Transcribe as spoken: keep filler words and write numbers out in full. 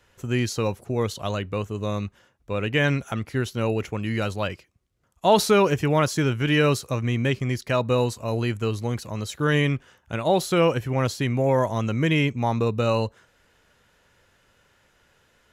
to these, so of course I like both of them. But again, I'm curious to know which one you guys like. Also, if you want to see the videos of me making these cowbells, I'll leave those links on the screen. And also, if you want to see more on the mini Mambo bell,